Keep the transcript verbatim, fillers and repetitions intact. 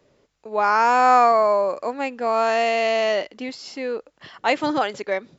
Wow. Oh my god. Do you still are you following her on Instagram?